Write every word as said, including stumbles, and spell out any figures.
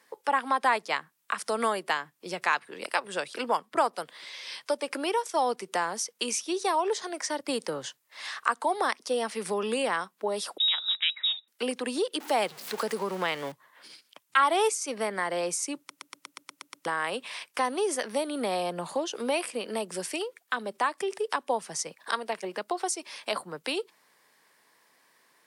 πραγματάκια. Αυτονόητα για κάποιους, για κάποιους όχι. Λοιπόν, πρώτον, το τεκμήριο αθωότητας ισχύει για όλους ανεξαρτήτως. Ακόμα και η αμφιβολία που έχει λειτουργεί υπέρ του κατηγορουμένου. Αρέσει δεν αρέσει, κανείς δεν είναι ένοχος μέχρι να εκδοθεί αμετάκλητη απόφαση. Αμετάκλητη απόφαση έχουμε πει